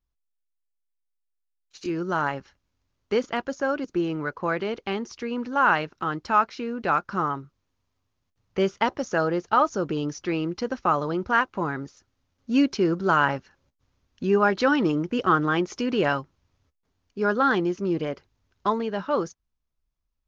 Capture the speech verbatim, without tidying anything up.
TalkShoe Live. This episode is being recorded and streamed live on talk shoe dot com. This episode is also being streamed to the following platforms: YouTube Live. You are joining the online studio. Your line is muted. Only the host